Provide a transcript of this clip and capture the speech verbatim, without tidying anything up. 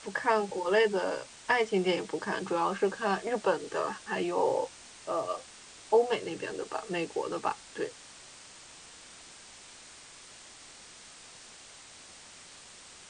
不看国内的爱情电影，不看，主要是看日本的，还有呃欧美那边的吧，美国的吧，对。